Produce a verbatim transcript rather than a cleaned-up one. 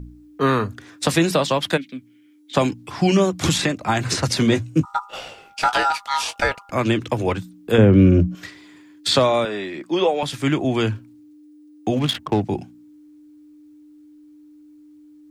Mm. Så findes der også opskriften, som hundrede procent egner sig til mænd. Og nemt og hurtigt. Øhm, så øh, udover selvfølgelig Ove, Oves kogebog,